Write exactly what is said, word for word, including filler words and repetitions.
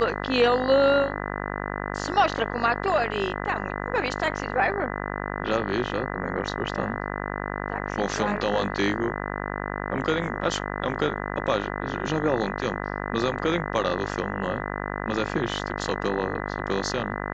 que ele se mostra como ator e está muito. Nunca viste Taxi Driver? Já vi, já, também gosto bastante. Taxi Com um filme tão antigo. É um bocadinho, acho que é um bocadinho. Rapaz, já vi há algum tempo, mas é um bocadinho parado o filme, não é? Mas é fixe, tipo, só pela, só pela cena.